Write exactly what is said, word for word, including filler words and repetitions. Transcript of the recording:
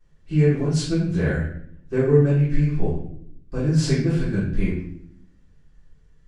He had once been there. There were many people, but insignificant people.